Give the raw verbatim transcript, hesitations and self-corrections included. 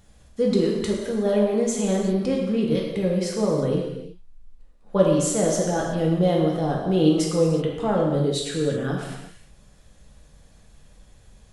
The Duke took the letter in his hand and did read it very slowly. What he says about young men without means going into Parliament is true enough.